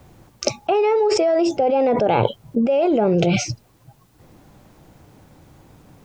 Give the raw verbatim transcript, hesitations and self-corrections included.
en el Museo de Historia Natural de Londres.